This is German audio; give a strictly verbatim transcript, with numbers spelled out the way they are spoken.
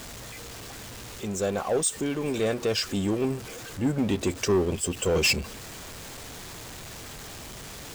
In seiner Ausbildung lernt der Spion, Lügendetektoren zu täuschen.